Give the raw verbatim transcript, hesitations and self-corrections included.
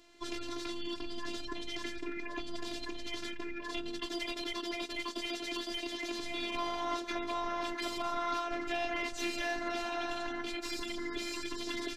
Come on, come on, get it together.